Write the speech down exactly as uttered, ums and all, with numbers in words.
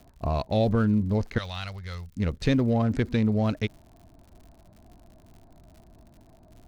Uh, Auburn, North Carolina, we go, you know, ten to one, fifteen to one, eight.